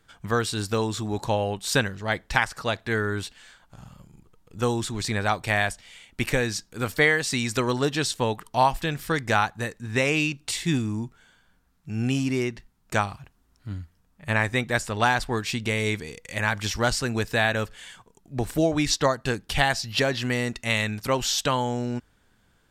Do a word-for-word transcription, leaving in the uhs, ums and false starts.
versus those who were called sinners, right? Tax collectors, um, those who were seen as outcasts, because the Pharisees, the religious folk, often forgot that they too needed God. Hmm. And I think that's the last word she gave. And I'm just wrestling with that of before we start to cast judgment and throw stone,